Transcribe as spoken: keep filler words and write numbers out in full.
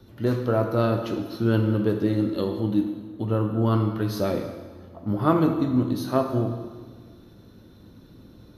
Lihat perata cukuan nabeting ehudit udar guan presai Muhammad ibnu Ishaq